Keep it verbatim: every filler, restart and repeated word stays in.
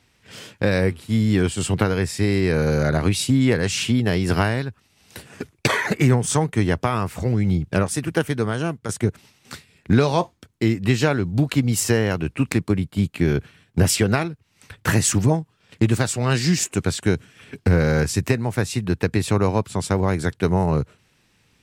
euh, qui euh, se sont adressés euh, à la Russie, à la Chine, à Israël. Et on sent qu'il n'y a pas un front uni. Alors c'est tout à fait dommageable parce que l'Europe est déjà le bouc émissaire de toutes les politiques euh, nationales, très souvent, et de façon injuste, parce que euh, c'est tellement facile de taper sur l'Europe sans savoir exactement euh,